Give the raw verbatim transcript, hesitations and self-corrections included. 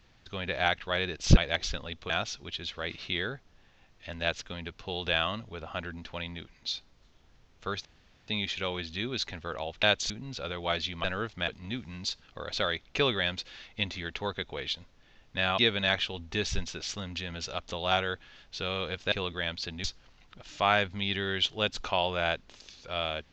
It's going to act right at its might accidentally put mass, which is right here, and that's going to pull down with one hundred twenty newtons. First thing you should always do is convert all that to newtons, otherwise you might center of mass newtons, or sorry, kilograms into your torque equation. Now, give an actual distance that Slim Jim is up the ladder, so if that kilograms to newtons, five meters, let's call that uh,